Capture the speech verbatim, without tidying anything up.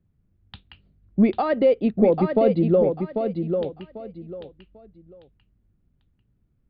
We all dey equal before the law. Before the law. Before the law. Before the law.